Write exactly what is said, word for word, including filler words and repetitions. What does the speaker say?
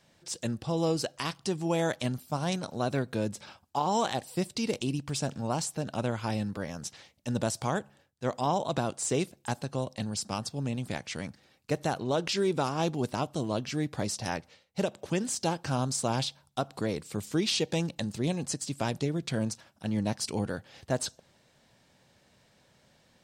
and polos, activewear, and fine leather goods, all at fifty to eighty percent less than other high-end brands. And the best part? They're all about safe, ethical, and responsible manufacturing. Get that luxury vibe without the luxury price tag. Hit up quince.com slash upgrade for free shipping and three sixty-five day returns on your next order. That's